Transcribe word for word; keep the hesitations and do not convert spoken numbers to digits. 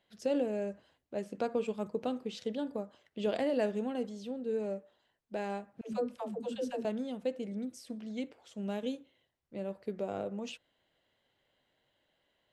toute seule, euh, bah, c'est pas quand j'aurai un copain que je serai bien, quoi. Mais genre, elle, elle a vraiment la vision de, euh, bah, une fois qu'il faut construire sa famille, en fait, et limite s'oublier pour son mari. Mais alors que, bah, moi, je